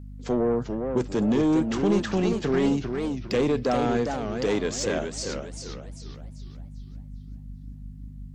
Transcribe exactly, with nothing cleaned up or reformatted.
For with the new twenty twenty-three Data Dive datasets.